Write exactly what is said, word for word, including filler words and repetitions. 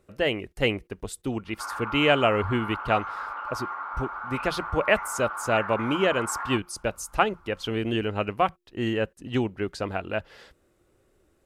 tänkte på stordriftsfördelar och hur vi kan, alltså på, det kanske på ett sätt så här var mer en spjutspetstanke eftersom vi nyligen hade varit i ett jordbrukssamhälle.